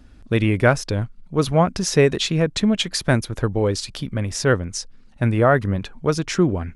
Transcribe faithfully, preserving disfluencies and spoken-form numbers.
Lady Augusta was wont to say that she had too much expense with her boys to keep many servants, and the argument was a true one.